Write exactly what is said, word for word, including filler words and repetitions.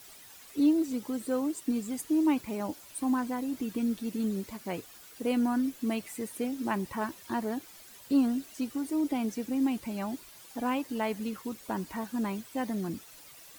इं जिगुजौ स्निजिस्नि मायथाइयाव समाजारि दैदेनगिरिनि थाखाय रेमन मैगसेसे बान्था आरो इं जिगुजौ दाइनजिब्रै मायथाइयाव राइट लाइवलीहुड बान्था होनाय जादोंमोन।